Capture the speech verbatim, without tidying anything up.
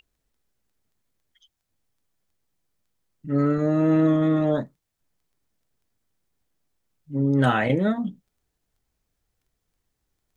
Mm, nein.